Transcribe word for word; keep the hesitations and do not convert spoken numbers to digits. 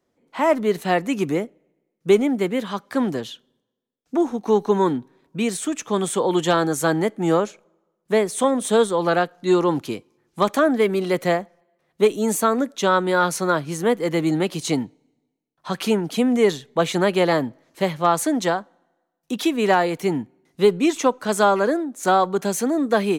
her bir ferdi gibi benim de bir hakkımdır. Bu hukukumun bir suç konusu olacağını zannetmiyor ve son söz olarak diyorum ki, vatan ve millete ve insanlık camiasına hizmet edebilmek için hakim kimdir başına gelen fehvasınca iki vilayetin ve birçok kazaların zabıtasının dahi